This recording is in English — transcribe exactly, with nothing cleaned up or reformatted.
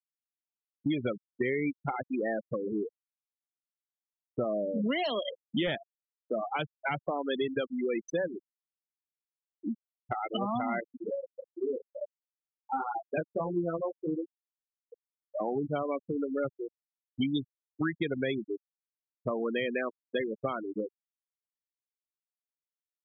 He is a very cocky asshole here. So really, yeah. So I I saw him at N W A seven. Kind of tired. Uh, that's the only time I've seen him. The only time I've seen him wrestle. He was freaking amazing. So when they announced they were signing him,